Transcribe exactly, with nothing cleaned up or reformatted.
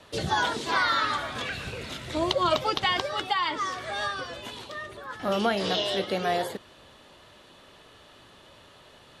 Ó, futás, futás! A mai nap fő témája